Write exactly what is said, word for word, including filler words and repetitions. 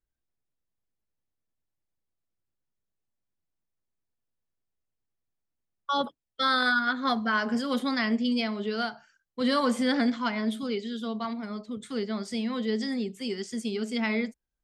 好吧，好吧。可是我说难听点，我觉得，我觉得我其实很讨厌处理，就是说帮朋友处处理这种事情，因为我觉得这是你自己的事情，尤其还是